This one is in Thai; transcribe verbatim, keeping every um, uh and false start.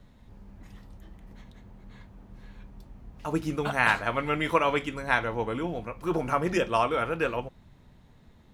เอาไปกินตรงหาดครับมันมันมีคนเอาไปกินตรงหาดแบบผมไม่รู้ผมคือผมทำให้เดือดร้อนหรือเปล่าถ้าเดือดร้อน